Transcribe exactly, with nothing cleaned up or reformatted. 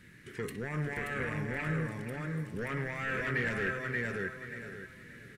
Put one wire on one, on one, one wire on the other, on the other.